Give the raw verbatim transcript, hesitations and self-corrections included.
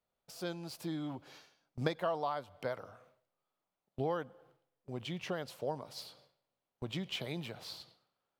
lessons to make our lives better. Lord, would you transform us? Would you change us?